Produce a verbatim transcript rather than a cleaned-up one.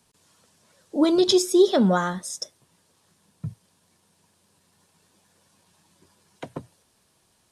When did you see him last?